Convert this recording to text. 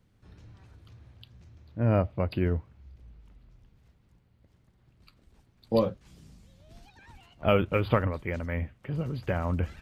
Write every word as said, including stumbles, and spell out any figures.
Ah, fuck you. What? I was, I was talking about the enemy, because I was downed.